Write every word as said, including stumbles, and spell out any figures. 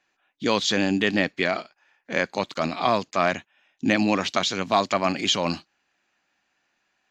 Joutsenen, Deneb ja Kotkan Altair. Ne muodostaa sen valtavan ison